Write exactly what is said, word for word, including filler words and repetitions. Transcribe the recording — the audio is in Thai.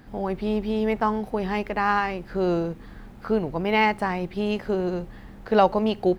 โอ้ยพี่พี่ไม่ต้องคุยให้ก็ได้คือคือหนูก็ไม่แน่ใจพี่คือคือเราก็มีกลุ่ม